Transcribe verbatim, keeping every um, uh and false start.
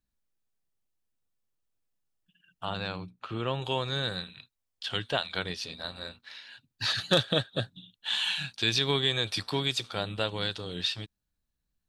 아, 내가 그런 거는 절대 안 가리지. 나는 돼지고기는 뒷고기집 간다고 해도 열심히.